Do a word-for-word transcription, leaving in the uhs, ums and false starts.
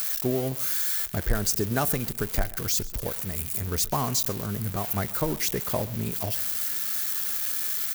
school. My parents did nothing to protect or support me. In response to learning about my coach, they called me a